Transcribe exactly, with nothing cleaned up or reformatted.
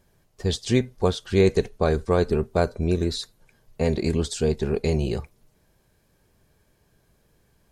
The strip was created by writer Pat Mills and illustrator Enio.